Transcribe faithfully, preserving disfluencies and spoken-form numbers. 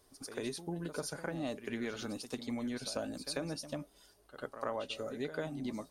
Республика сохраняет приверженность таким универсальным ценностям, как права человека, демократия